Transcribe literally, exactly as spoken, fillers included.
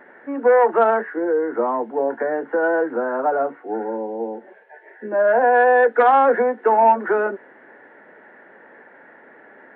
Bon vache, j'envoie qu'un seul verre à la fois. Mais quand je tombe, je